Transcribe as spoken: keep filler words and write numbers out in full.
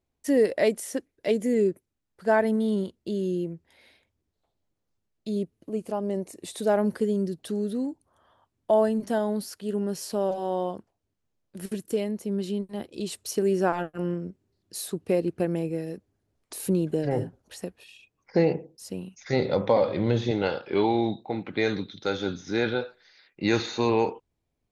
Se hei de, se- hei de pegar em mim e, e literalmente estudar um bocadinho de tudo, ou então seguir uma só vertente, imagina, e especializar-me super, hiper, mega definida, Sim, percebes? sim, Sim. sim. Opá, imagina, eu compreendo o que tu estás a dizer e eu sou.